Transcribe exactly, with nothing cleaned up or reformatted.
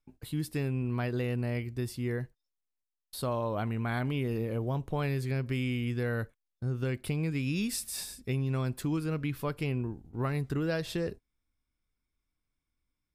Houston might lay an egg this year. So, I mean, Miami at one point is going to be either the king of the East, and, you know, and Tua is going to be fucking running through that shit.